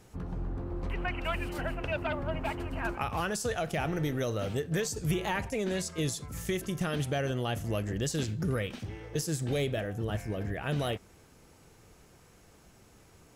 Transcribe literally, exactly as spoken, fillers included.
He's making noises. We heard something outside. We're running back to the cabin. Uh, honestly, okay, I'm gonna be real though. This, the acting in this is fifty times better than Life of Luxury. This is great. This is way better than Life of Luxury. I'm like,